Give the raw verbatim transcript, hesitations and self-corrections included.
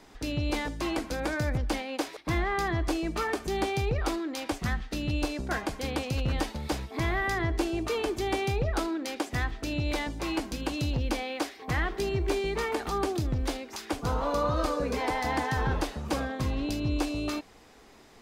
Happy birthday, happy birthday, Onyx, happy birthday. Happy B-Day, Onyx, happy, happy B-Day. Happy B-Day, Onyx, oh yeah.